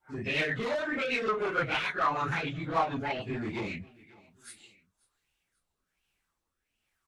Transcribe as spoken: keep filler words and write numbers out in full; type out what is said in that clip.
And give everybody a little bit of a background on how you got involved in the game.